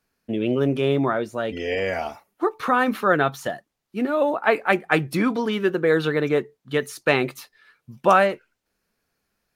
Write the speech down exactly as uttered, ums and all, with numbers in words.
New England game where I was like, yeah, we're primed for an upset. You know, I I, I do believe that the Bears are going to get get spanked, but